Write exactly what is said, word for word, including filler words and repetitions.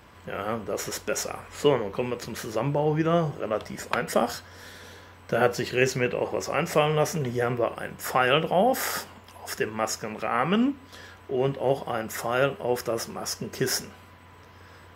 Ja, das ist besser. So, nun kommen wir zum Zusammenbau wieder. Relativ einfach. Da hat sich Resmed auch was einfallen lassen. Hier haben wir einen Pfeil drauf, auf dem Maskenrahmen und auch einen Pfeil auf das Maskenkissen.